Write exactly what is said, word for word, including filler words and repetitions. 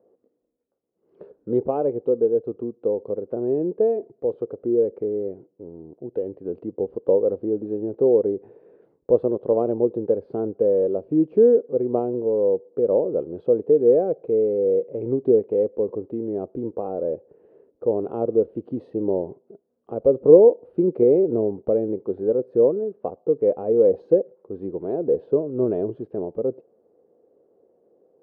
Mi pare che tu abbia detto tutto correttamente. Posso capire che um, utenti del tipo fotografi o disegnatori possano trovare molto interessante la Future. Rimango però dalla mia solita idea che è inutile che Apple continui a pimpare con hardware fichissimo iPad Pro finché non prende in considerazione il fatto che iOS, così com'è adesso, non è un sistema operativo